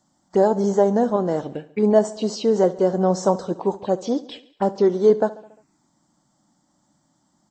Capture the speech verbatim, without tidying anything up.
Tour Designer en herbe, une astucieuse alternance entre cours pratiques, ateliers par